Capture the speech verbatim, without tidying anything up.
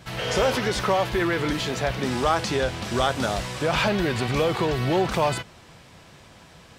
South Africa's craft beer revolution is happening right here, right now. There are hundreds of local, world-class